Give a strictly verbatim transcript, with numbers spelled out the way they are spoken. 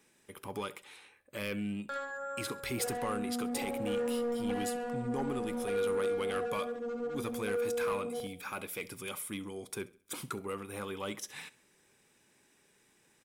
Republic. Um, he's got pace to burn, he's got technique. He was nominally playing as a right winger, but with a player of his talent, he had effectively a free role to go wherever the hell he liked.